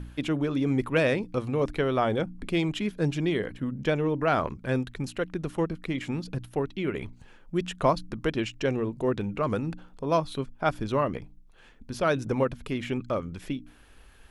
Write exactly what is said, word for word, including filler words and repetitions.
Major William McRae of North Carolina became chief engineer to General Brown and constructed the fortifications at Fort Erie, which cost the British General Gordon Drummond the loss of half his army, besides the mortification of defeat.